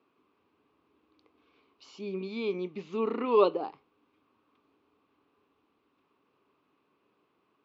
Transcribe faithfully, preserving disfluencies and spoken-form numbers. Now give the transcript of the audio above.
В семье не без урода.